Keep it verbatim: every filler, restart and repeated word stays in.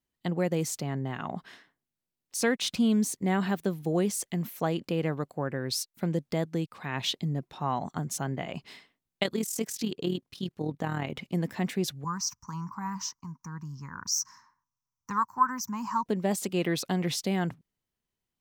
and where they stand now. Search teams now have the voice and flight data recorders from the deadly crash in Nepal on Sunday. At least sixty-eight people died in the country's worst plane crash in thirty years. The recorders may help investigators understand